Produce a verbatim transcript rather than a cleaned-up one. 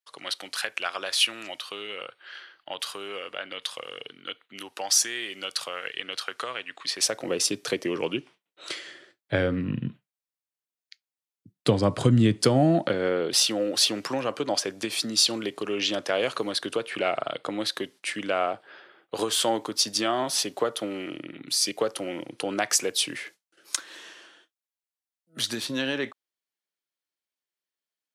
comment est-ce qu'on traite la relation entre, euh, entre euh, bah, notre, euh, notre, nos pensées et notre, euh, et notre corps. Et du coup, c'est ça qu'on va essayer de traiter aujourd'hui. Euh, dans un premier temps, euh, si, on, si on plonge un peu dans cette définition de l'écologie intérieure, comment est-ce que toi, tu l'as, comment est-ce que tu la ressens au quotidien ? C'est quoi ton, c'est quoi ton, ton axe là-dessus ? Je définirais